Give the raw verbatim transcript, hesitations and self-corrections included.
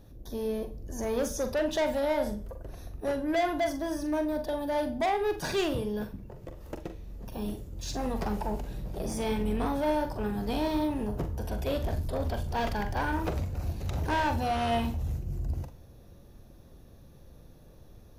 כי זה יהיה סרטון שווה, אז לא לבזבז זמן יותר מדי. בואו נתחיל. אוקיי, יש לנו כאן כל זה ממרוויל, כולם יודעים, טטטי, טטטו, טטטה, טטטה. אה, ו...